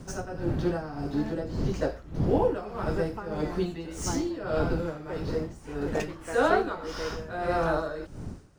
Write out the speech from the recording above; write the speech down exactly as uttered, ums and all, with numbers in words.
Ça va de, de, la, de, de la pipite la plus drôle, hein, avec euh, Queen Betty euh, de Mary Jane Davidson. Euh,